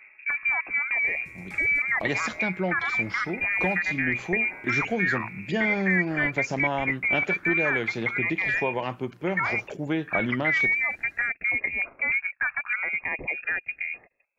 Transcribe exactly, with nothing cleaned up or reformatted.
Oui. Alors, il y a certains plans qui sont chauds quand il le faut, et je trouve qu'ils ont bien... Enfin, ça m'a interpellé à l'œil, c'est-à-dire que dès qu'il faut avoir un peu peur, je retrouvais à l'image cette